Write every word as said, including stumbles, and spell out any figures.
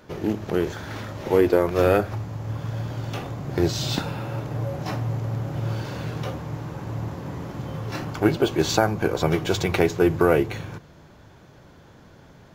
Way, way down there is, I think it's supposed to be a sand pit or something, just in case they break.